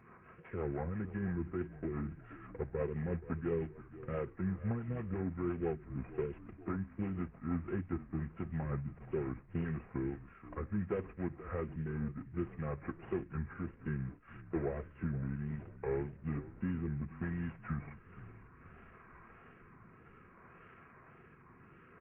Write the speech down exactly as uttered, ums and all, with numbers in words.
Carolina game that they played about a month ago. Uh, things might not go very well for the Stars, but thankfully this is a defensive-minded Stars team, so I think that's what has made this matchup so interesting the last two meetings of the season between these two